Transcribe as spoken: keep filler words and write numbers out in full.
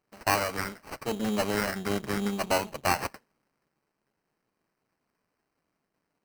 rather than sitting away and daydreaming about the past.